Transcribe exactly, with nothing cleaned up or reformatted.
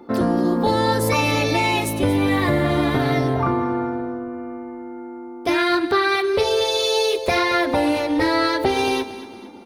Tu voz celestial, campanita de nave,